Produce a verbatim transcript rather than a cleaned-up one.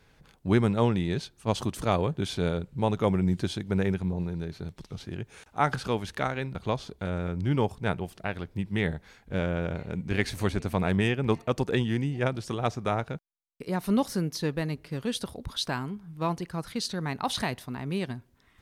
women only is. Vastgoed vrouwen. Dus uh, mannen komen er niet tussen. Ik ben de enige man in deze podcastserie. Aangeschoven is Karin Glas. Uh, nu nog, nou, of eigenlijk niet meer, uh, directievoorzitter van IJmeren. Tot, tot één juni, ja, dus de laatste dagen. Ja, vanochtend ben ik rustig opgestaan, want ik had gisteren mijn afscheid van IJmeren.